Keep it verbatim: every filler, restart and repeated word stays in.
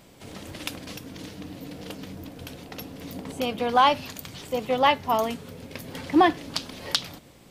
Saved her life. Saved her life, Polly. Come on.